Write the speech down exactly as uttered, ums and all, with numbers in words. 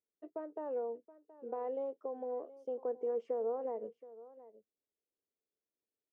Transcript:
El pantalón vale como cincuenta y ocho dólares.